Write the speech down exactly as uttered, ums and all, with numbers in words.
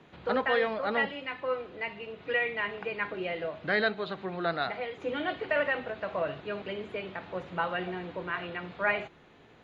Total, ano po yung totally ano? na ako naging clear na hindi na ako yellow. Dahilan po sa formula na? Dahil sinunod ko talaga ang protocol. Yung cleansing, tapos bawal nang kumain ng fries.